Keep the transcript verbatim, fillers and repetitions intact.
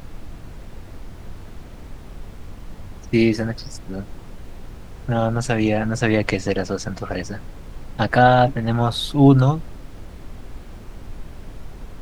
Sí, suena chistoso. No, no sabía, no sabía que ese era su acento fresa. Acá tenemos uno